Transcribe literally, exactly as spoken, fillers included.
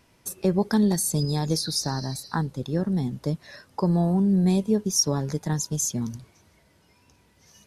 Evocan las señales usadas anteriormente como un medio visual de transmisión.